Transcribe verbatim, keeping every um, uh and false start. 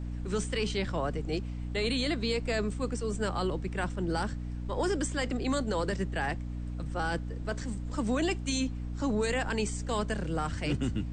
hoeveel stres jy gehad het nie. Nou hierdie hele week um, fokus ons nou al op die krag van lag, maar ons het besluit om iemand nader te trek wat wat ge gewoonlik die gehore aan die skater lag het.